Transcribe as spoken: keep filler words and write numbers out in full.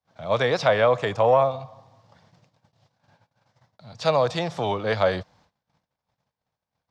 我哋一齊有個祈禱啊！親愛天父，你係